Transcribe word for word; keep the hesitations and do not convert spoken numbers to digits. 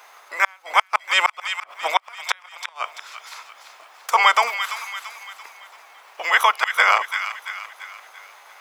งานผมก็ทำดีมาดีมาผมก็ตั้งใจมาตลอดทำไมต้องผมไม่เข้าใจเลยครับ